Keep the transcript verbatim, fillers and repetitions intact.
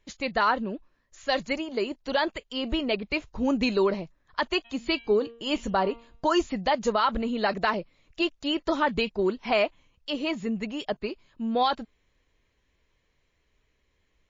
ਰਿਸ਼ਤੇਦਾਰ ਨੂੰ ਸਰਜਰੀ ਲਈ ਤੁਰੰਤ ਏ ਬੀ ਨੈਗੇਟਿਵ ਖੂਨ ਦੀ ਲੋੜ ਹੈ ਅਤੇ ਕਿਸੇ ਕੋਲ ਇਸ ਬਾਰੇ ਕੋਈ ਸਿੱਧਾ ਜਵਾਬ ਨਹੀਂ ਲੱਗਦਾ ਹੈ ਕੀ ਕੀ ਤੁਹਾਡੇ ਕੋਲ ਹੈ। ਇਹ ਜ਼ਿੰਦਗੀ ਅਤੇ ਮੌਤ